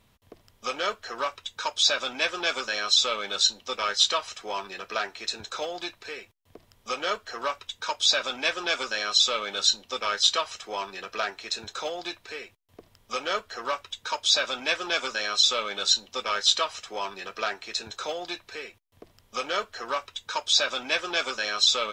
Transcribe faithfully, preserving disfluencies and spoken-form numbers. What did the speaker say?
The no corrupt cop seven never never they are so innocent that I stuffed one in a blanket and called it pig. The no corrupt cop seven never never they are so innocent that I stuffed one in a blanket and called it pig. The no corrupt cop seven never never they are so innocent that I stuffed one in a blanket and called it pig. The no corrupt cop seven never never they are so